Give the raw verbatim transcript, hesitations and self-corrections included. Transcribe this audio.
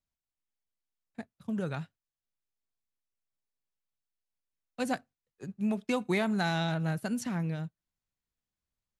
Không được à? Ơ dạ, mục tiêu của em là là sẵn sàng ờ,